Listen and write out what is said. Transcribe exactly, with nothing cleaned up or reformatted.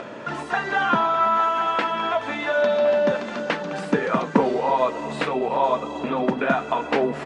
Say I go hard, so hard, know that I go